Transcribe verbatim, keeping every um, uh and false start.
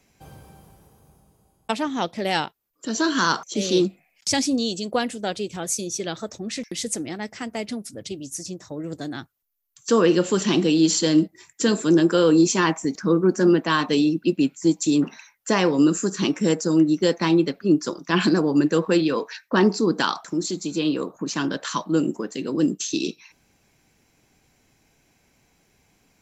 早上好 Claire。 早上好，谢谢。相信你已经关注到这条信息了，和同事是怎么样来看待政府的这笔资金投入的呢？作为一个妇产科医生，政府能够一下子投入这么大的一一笔资金，在我们妇产科中一个单一的病种，当然了，我们都会有关注到，同事之间有互相的讨论过这个问题。